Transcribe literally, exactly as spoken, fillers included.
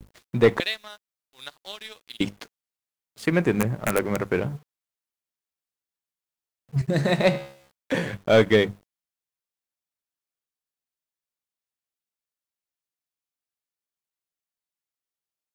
de crema, unas Oreo y listo. ¿Sí me entiendes a lo que me refiero? Ok.